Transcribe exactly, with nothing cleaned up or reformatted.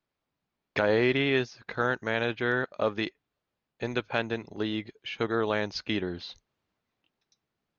Gaetti is the current manager of the independent league Sugar Land Skeeters.